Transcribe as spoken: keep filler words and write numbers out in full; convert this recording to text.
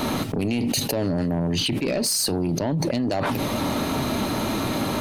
we need to turn on our G P S so we don't end up